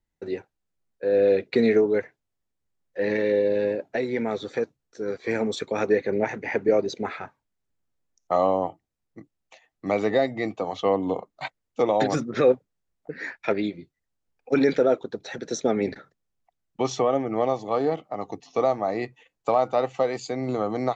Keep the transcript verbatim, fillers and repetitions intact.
دي آه كيني روجر. آه اي معزوفات فيها موسيقى هاديه كان الواحد بيحب يقعد يسمعها. اه، مزاجك انت ما شاء الله طول عمرك. بالظبط. حبيبي، قول لي انت بقى كنت بتحب تسمع مين؟ بص، هو انا من وانا صغير انا كنت طالع مع ايه. طبعا انت عارف فرق السن اللي ما بيننا